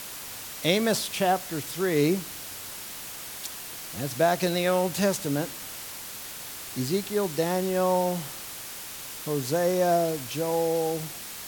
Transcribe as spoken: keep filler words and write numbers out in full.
Amos chapter three, that's back in the Old Testament. Ezekiel, Daniel, Hosea, Joel,